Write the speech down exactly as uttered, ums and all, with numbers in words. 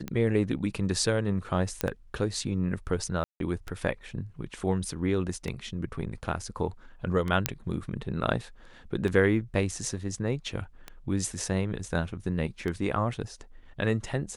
merely that we can discern in Christ that close union of personality with perfection, which forms the real distinction between the classical and romantic movement in life, but the very basis of his nature was the same as that of the nature of the artist, an intense